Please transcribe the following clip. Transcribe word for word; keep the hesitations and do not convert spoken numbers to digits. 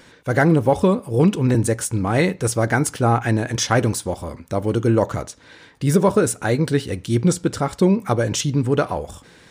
Vergangene Woche rund um den sechsten Mai, das war ganz klar eine Entscheidungswoche. Da wurde gelockert. Diese Woche ist eigentlich Ergebnisbetrachtung, aber entschieden wurde auch.